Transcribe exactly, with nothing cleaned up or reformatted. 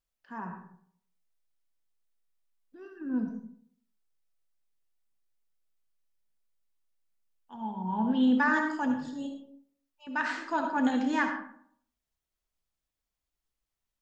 ค่ะอืมอ๋อมีบ้านคนที่มีบ้านคนคนหนึ่งที่อยาก